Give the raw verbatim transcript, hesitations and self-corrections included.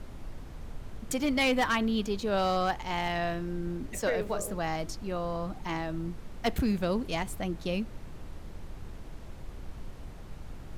didn't know that I needed your um, sort of, what's the word? Your um, approval. Yes, thank you.